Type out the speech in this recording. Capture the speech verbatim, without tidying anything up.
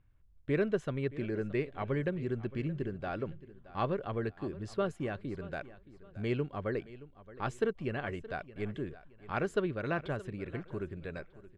பிறந்த சமயத்திலிருந்தே அவளிடம் இருந்து பிரிந்திருந்தாலும் அவர் அவளுக்கு விசுவாசியாக இருந்தார், மேலும் அவளை அஸ்ரத் என அழைத்தார் என்று அரசவை வரலாற்றாசிரியர்கள் கூறுகின்றனர்.